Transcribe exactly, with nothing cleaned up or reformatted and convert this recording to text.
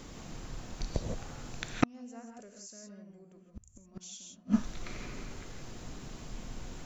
Я завтра все не буду в машину.